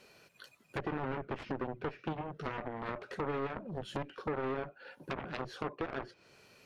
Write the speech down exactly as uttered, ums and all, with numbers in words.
Bei den Olympischen Winterspielen tragen Nordkorea und Südkorea beim Eishockey als